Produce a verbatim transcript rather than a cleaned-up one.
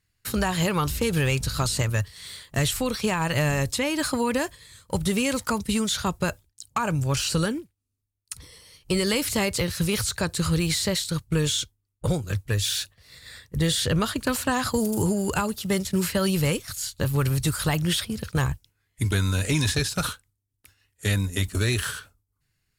Vandaag Herman February te gast hebben. Hij is vorig jaar uh, tweede geworden op de wereldkampioenschappen armworstelen. In de leeftijds- en gewichtscategorie zestig plus, honderd plus. Dus uh, mag ik dan vragen hoe, hoe oud je bent en hoeveel je weegt? Daar worden we natuurlijk gelijk nieuwsgierig naar. Ik ben uh, eenenzestig en ik weeg